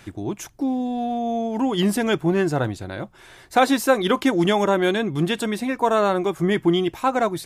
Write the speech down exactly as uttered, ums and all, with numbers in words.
그리고 축구로 인생을 보낸 사람이잖아요. 사실상 이렇게 운영을 하면은 문제점이 생길 거라는 걸 분명히 본인이 파악을 하고 있을